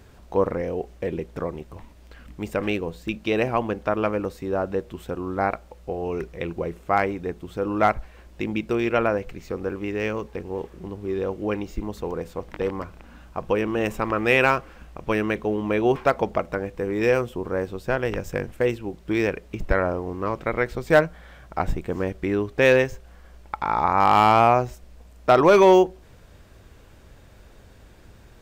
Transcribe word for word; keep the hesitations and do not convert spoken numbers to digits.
correo electrónico. Mis amigos, si quieres aumentar la velocidad de tu celular o el Wi-Fi de tu celular, te invito a ir a la descripción del video. Tengo unos videos buenísimos sobre esos temas. Apóyenme de esa manera, apóyenme con un me gusta, compartan este video en sus redes sociales, ya sea en Facebook, Twitter, Instagram o una otra red social. Así que me despido de ustedes. Hasta luego.